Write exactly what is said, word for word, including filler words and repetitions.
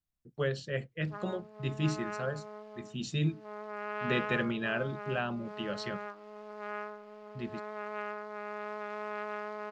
Pues es, es como difícil, ¿sabes? Difícil determinar la motivación. Difícil.